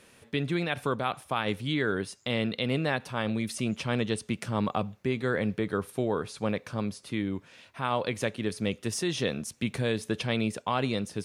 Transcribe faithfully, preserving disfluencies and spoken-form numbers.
Been doing that for about five years. And, and in that time, we've seen China just become a bigger and bigger force when it comes to how executives make decisions, because the Chinese audience has